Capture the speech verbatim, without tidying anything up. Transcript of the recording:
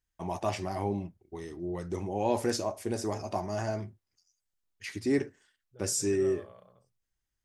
ما قطعش معاهم و- وودهم. اه في ناس في ناس الواحد قطع معاها، مش كتير ده انت بس. كده